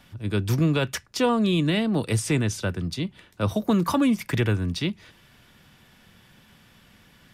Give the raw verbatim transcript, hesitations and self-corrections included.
그러니까 누군가 특정인의 뭐 에스엔에스라든지 혹은 커뮤니티 글이라든지